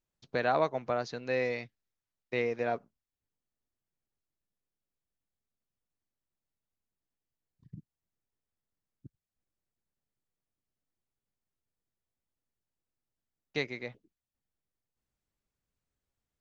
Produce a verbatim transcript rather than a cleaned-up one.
esperaba a comparación de, de, de la... ¿Qué, qué, qué?